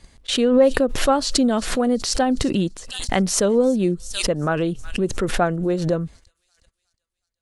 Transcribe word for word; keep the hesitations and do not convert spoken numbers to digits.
"She'll wake up fast enough when it's time to eat, and so will you," said Marie, with profound wisdom.